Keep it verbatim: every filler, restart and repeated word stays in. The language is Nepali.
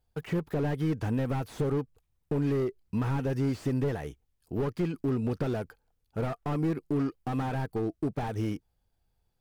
हस्तक्षेपका लागि धन्यवाद स्वरूप उनले महादजी सिन्धेलाई वकिल उल मुतलक र अमीर उल अमाराको उपाधि